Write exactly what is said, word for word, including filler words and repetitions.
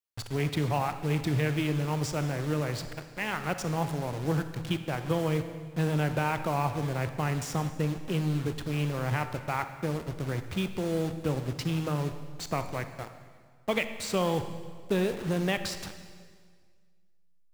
Just way too hot, way too heavy, and then all of a sudden I realize, man, that's an awful lot of work to keep that going, and then I back off, and then I find something in between, or I have to backfill it with the right people, build the team out, stuff like that. Okay, so the, the next